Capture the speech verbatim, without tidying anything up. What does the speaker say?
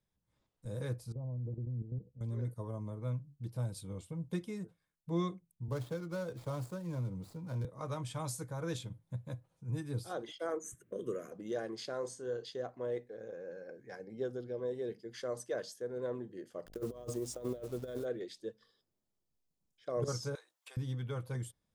Evet, zamanda dediğim gibi önemli kavramlardan bir tanesi dostum. Peki bu başarıda şansa inanır mısın? Hani adam şanslı kardeşim. Ne diyorsun? Abi şans olur abi. Yani şansı şey yapmaya e, yani yadırgamaya gerek yok. Şans gerçekten önemli bir faktör. Bazı insanlar da derler ya işte şans. Dörte, kedi gibi dört ayak üstü.